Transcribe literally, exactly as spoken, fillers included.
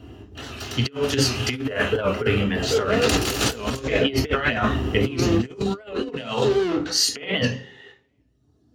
You don't just do that without putting him in a starting position. So I'm looking at E S P N right now. If he's numero uno, spin it.